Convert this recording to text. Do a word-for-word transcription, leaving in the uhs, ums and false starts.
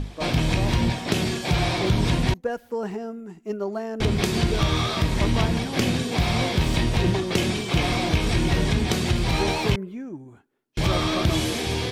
Bethlehem in the land of Judah are by no means least among the nations, for from you shall come a